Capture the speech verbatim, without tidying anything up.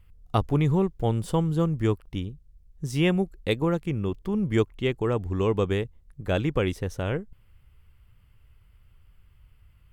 আপুনি হ'ল পঞ্চমজন ব্যক্তি যিয়ে মোক এগৰাকী নতুন ব্যক্তিয়ে কৰা ভুলৰ বাবে গালি পাৰিছে ছাৰ।